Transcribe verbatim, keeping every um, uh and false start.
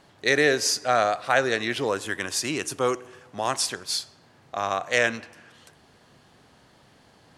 It is uh, highly unusual, as you're going to see. It's about monsters. Uh, and